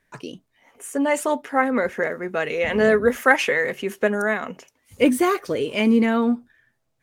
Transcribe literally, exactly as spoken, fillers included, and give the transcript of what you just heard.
hockey. It's a nice little primer for everybody and a refresher if you've been around. Exactly. And, you know,